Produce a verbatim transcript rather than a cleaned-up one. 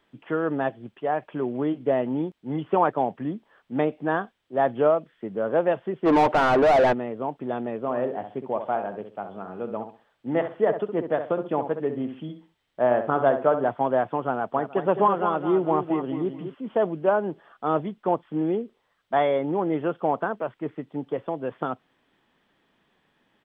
Piqûre, Marie-Pierre, Chloé, Dany, mission accomplie. Maintenant, la job, c'est de reverser ces montants-là à la maison, puis la maison, elle, elle sait quoi faire avec cet argent-là. Donc, merci à toutes les personnes qui ont fait le défi euh, sans alcool de la Fondation Jean Lapointe, que ce soit en janvier ou en février. Puis si ça vous donne envie de continuer, ben nous, on est juste contents parce que c'est une question de santé.